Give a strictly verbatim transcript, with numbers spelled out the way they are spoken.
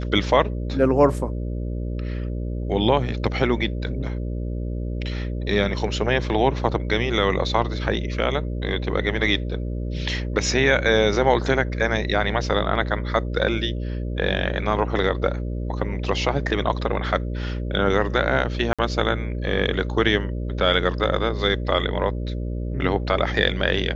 بالفرد؟ للغرفة. والله طب حلو جدا ده. يعني خمسمية في الغرفة، طب جميل لو الأسعار دي حقيقي فعلا آه، تبقى جميلة جدا. بس هي آه، زي ما قلت لك أنا، يعني مثلا أنا كان حد قال لي آه، إن أنا أروح الغردقة، وكان مترشحت لي من أكتر من حد. الغردقة فيها مثلا آه، الأكواريوم بتاع الغردقة ده زي بتاع الإمارات، اللي هو بتاع الأحياء المائية.